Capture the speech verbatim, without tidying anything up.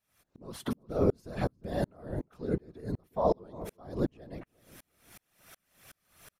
Most of those that have been are included in the following phylogenetic